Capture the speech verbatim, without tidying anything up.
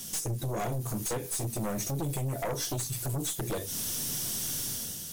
Im dualen Konzept sind die neuen Studiengänge ausschließlich berufsbegleitend.